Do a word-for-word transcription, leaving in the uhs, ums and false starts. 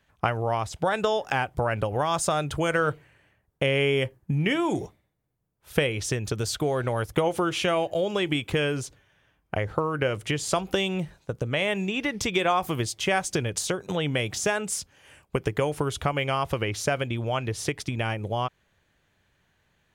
I'm Ross Brendel at Brendel Ross on Twitter. A new face into the Score North Gophers show only because I heard of just something that the man needed to get off of his chest, and it certainly makes sense with the Gophers coming off of a seventy-one to sixty-nine loss.